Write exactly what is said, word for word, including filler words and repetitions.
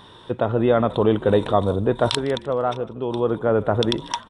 தகுதியான தொழில் கிடைக்காமல் இருந்து தகுதியற்றவராக இருந்து ஒருவருக்கு அது தகுதி